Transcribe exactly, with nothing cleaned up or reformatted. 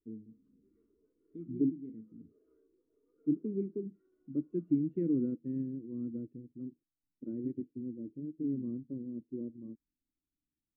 bill, बिल्कुल बिल्कुल बच्चे सिंसियर हो जाते हैं वहाँ जाके, मतलब प्राइवेट स्कूल में जाके, तो ये मानता हूँ आपकी बात मान